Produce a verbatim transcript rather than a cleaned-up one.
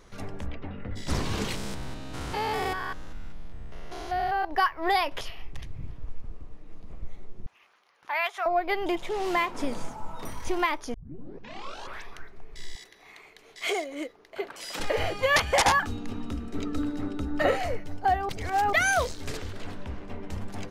Uh, got wrecked. Alright, so we're gonna do two matches. Two matches. I don't, no!